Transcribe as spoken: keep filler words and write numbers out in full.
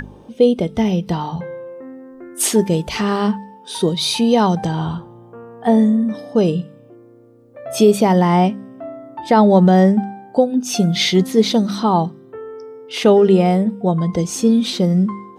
微的带到，赐给他所需要的恩惠。接下来，让我们恭请十字圣号，收敛我们的心神，